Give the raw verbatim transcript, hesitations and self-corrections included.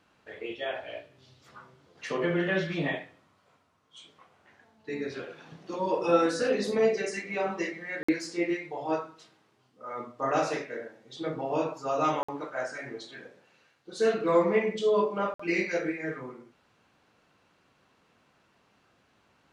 Package है, छोटे builders भी हैं। ठीक है सर। तो आ, सर इसमें जैसे कि हम देख रहे हैं रियल एस्टेट एक बहुत आ, बड़ा सेक्टर है, इसमें बहुत ज़्यादा अमाउंट का पैसा इन्वेस्टेड है। तो सर गवर्नमेंट जो अपना प्ले कर रही है रोल